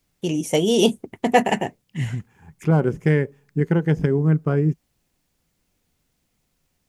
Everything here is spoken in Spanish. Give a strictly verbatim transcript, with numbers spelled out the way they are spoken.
y seguí. Claro, es que yo creo que según el país,